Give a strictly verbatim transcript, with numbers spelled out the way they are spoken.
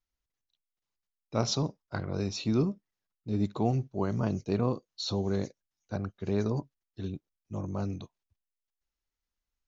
Tasso, agradecido, dedicó un poema entero sobre Tancredo el Normando.